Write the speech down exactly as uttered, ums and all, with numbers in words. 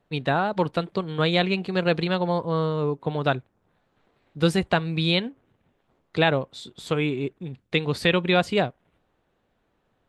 limitada, por tanto no hay alguien que me reprima como, eh, como tal. Entonces también, claro, s- soy, eh, tengo cero privacidad.